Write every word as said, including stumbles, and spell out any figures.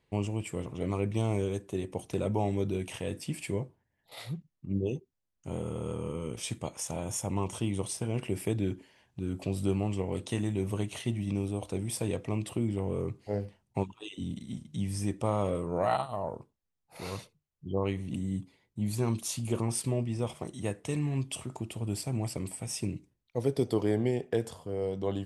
dangereux, tu vois. Genre, j'aimerais bien euh, être téléporté là-bas en mode euh, créatif, tu vois. Mais, euh, je sais pas, ça, ça m'intrigue. Genre, c'est rien que le fait de, de qu'on se demande, genre, quel est le vrai cri du dinosaure. T'as vu ça? Il y a plein de trucs, genre, euh, Ouais. en vrai, il, il, il faisait pas euh, rawr, tu vois. Genre, il, il, il faisait un petit grincement bizarre. Enfin, il y a tellement de trucs autour de ça, moi, ça me fascine. En fait, toi, t'aurais aimé être euh, dans les